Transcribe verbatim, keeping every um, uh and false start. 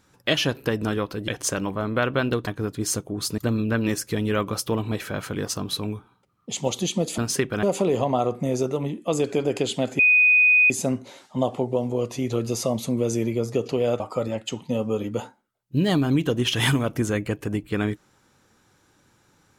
Esett egy nagyot egy egyszer novemberben, de utána kezdett visszakúszni. Nem, nem néz ki annyira aggasztónak, megy felfelé a Samsung. És most is megy fel? Szépen felfelé, ha már ott nézed, ami azért érdekes, mert hiszen a napokban volt hír, hogy a Samsung vezérigazgatóját akarják csukni a bőribe. Nem, mert mit ad Isten január tizenkettedikén, amikor